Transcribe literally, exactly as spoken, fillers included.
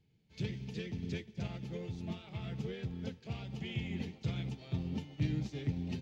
Tick, tick, tick, tock goes my heart with the clock beating time while the music